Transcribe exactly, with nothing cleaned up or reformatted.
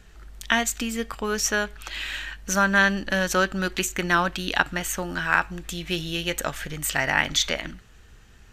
als diese Größe, sondern äh, sollten möglichst genau die Abmessungen haben, die wir hier jetzt auch für den Slider einstellen.